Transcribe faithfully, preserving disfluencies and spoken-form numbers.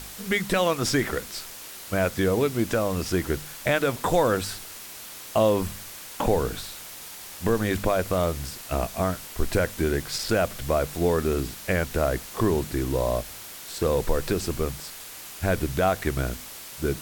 I wouldn't be telling the secrets, Matthew. I wouldn't be telling the secrets. And of course, of course, Burmese pythons uh, aren't protected except by Florida's anti-cruelty law. So participants had to document that